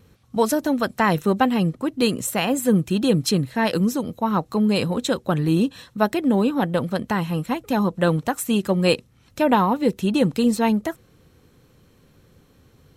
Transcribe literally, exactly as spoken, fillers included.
Bộ Giao thông Vận tải vừa ban hành quyết định sẽ dừng thí điểm triển khai ứng dụng khoa học công nghệ hỗ trợ quản lý và kết nối hoạt động vận tải hành khách theo hợp đồng taxi công nghệ. Theo đó, việc thí điểm kinh doanh taxi